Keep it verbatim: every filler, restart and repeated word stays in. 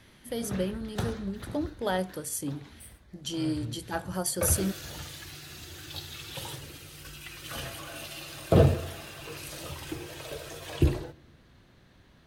Fez bem num nível muito completo, assim, de de estar com o raciocínio.